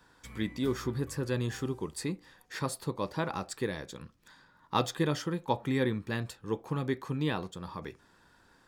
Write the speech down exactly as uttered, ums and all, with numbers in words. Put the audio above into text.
প্রীতি ও শুভেচ্ছা জানিয়ে শুরু করছি স্বাস্থ্য কথার আজকের আয়োজন। আজকের আসরে ককলিয়ার ইমপ্ল্যান্ট রক্ষণাবেক্ষণ নিয়ে আলোচনা হবে।